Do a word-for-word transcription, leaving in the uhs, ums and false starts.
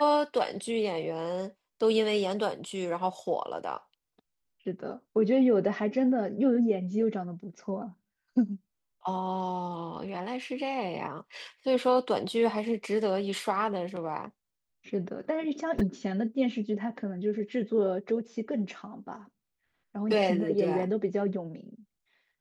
多短剧演员都因为演短剧然后火了的。是的，我觉得有的还真的又有演技又长得不错。哦，原来是这样，所以说短剧还是值得一刷的，是吧？是的，但是像以前的电视剧，它可能就是制作周期更长吧，然后以对前的对对，演员都比较有名。